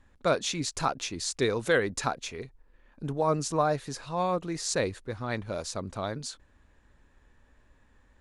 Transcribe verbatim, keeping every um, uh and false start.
But she's touchy still, very touchy, and one's life is hardly safe behind her sometimes.